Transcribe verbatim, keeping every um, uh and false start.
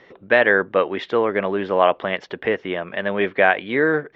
better, but we still are going to lose a lot of plants to Pythium. And then we've got year